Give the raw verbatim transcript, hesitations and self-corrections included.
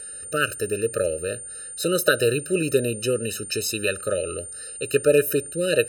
parte delle prove sono state ripulite nei giorni successivi al crollo e che per effettuare